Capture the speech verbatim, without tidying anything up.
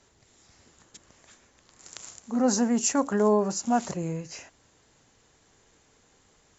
грузовичок лева смотреть